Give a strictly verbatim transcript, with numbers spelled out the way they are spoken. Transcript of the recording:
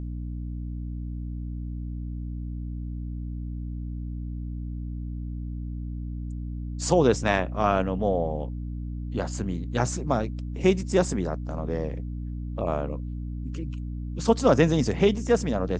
そうですね。あの、もう、休み、休、まあ、平日休みだったので、あの、けそっちの方が全然いいんですよ。平日休みなので、